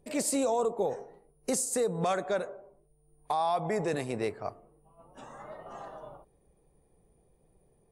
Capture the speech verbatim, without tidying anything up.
किसी और को इससे बढ़कर आबिद नहीं देखा।